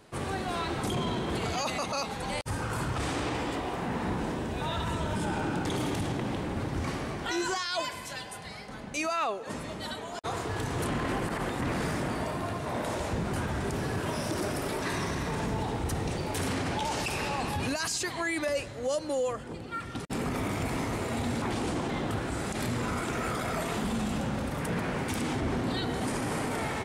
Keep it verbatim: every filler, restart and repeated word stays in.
He's out! Are you out? Last trip remake, one more.